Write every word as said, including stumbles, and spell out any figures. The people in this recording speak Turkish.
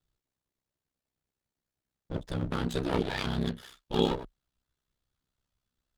Tabii tabii bence de öyle yani. O